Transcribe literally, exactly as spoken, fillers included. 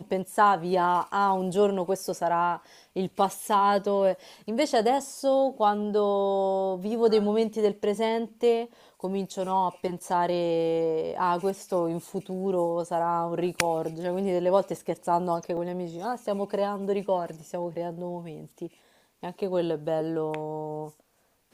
pensavi a ah, un giorno questo sarà il passato. e- Invece adesso, quando vivo dei momenti del presente, comincio no, a pensare, ah, questo in futuro sarà un ricordo. Cioè, quindi delle volte scherzando anche con gli amici, ah, stiamo creando ricordi, stiamo creando momenti. E anche quello è bello